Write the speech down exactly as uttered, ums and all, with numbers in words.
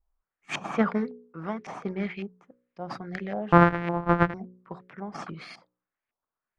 Cicéron vante ses mérites dans son éloge pour Plancius.